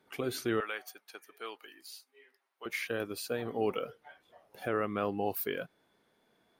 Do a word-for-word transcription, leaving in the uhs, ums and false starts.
Closely related to the bilbies, which share the same order, Perameliormorphia.